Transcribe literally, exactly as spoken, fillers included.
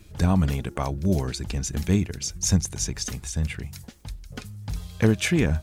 dominated by wars against invaders since the sixteenth century. Eritrea